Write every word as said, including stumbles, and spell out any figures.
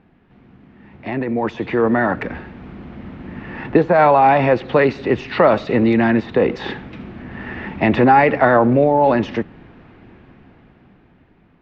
and a more secure America. This ally has placed its trust in the United States. And tonight, our moral and strategic